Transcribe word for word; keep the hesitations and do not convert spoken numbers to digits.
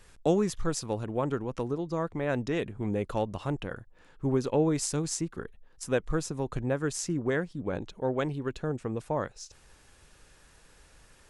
Always Percival had wondered what the little dark man did whom they called the Hunter, who was always so secret, so that Percival could never see where he went or when he returned from the forest.